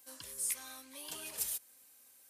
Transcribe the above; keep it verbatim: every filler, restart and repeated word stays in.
Saw me.